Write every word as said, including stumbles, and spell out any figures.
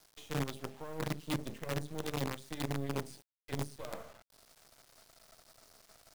was required to keep the transmitting and receiving units in stock.